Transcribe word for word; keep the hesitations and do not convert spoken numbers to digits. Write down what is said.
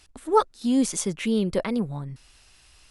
Of what use is a dream to anyone?